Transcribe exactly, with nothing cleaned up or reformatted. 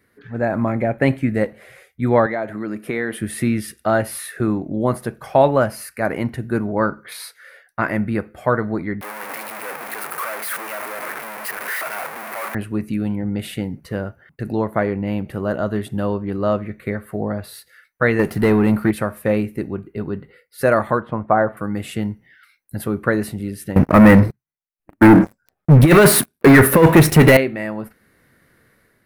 With that in mind, God, thank you that you are a God who really cares, who sees us, who wants to call us, God, into good works uh, and be a part of what you're doing. Thank you that because of Christ, we have the opportunity to uh, be partners with you in your mission to, to glorify your name, to let others know of your love, your care for us. Pray that today would increase our faith. It would, it would set our hearts on fire for mission. And so we pray this in Jesus' name. Amen. Give us your focus today, man, with